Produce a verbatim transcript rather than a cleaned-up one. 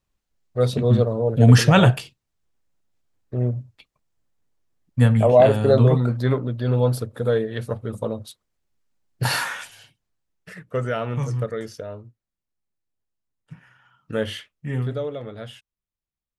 رئيس م- الوزراء هو اللي كده ومش كل حاجة. ملكي. مم. جميل. أو عارف آه، كده اللي هو دورك. مدينه مدينه منصب كده يفرح بيه خلاص. خد يا عم، انت انت مظبوط. الرئيس يا عم. ماشي. في جامد. دولة ملهاش